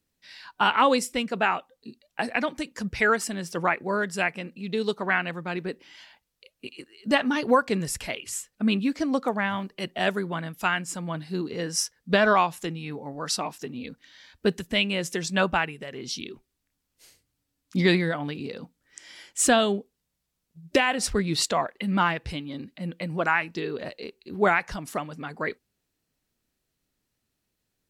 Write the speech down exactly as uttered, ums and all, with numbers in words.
Uh, I always think about, I, I don't think comparison is the right word, Zach, and you do look around everybody, but that might work in this case. I mean, you can look around at everyone and find someone who is better off than you or worse off than you. But the thing is, there's nobody that is you. You're, you're only you. So that is where you start, in my opinion, and, and what I do, where I come from with my great